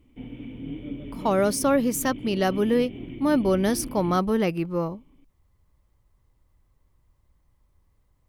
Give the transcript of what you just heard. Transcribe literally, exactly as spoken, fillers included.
খৰচৰ হিচাপ মিলাবলৈ মই বোনাছ কমাব লাগিব।